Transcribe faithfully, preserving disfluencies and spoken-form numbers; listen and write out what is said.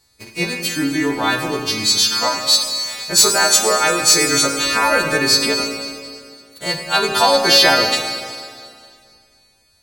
in and through the arrival of Jesus Christ. And so that's where I would say there's a pattern that is given. And I would call it the shadow kingdom.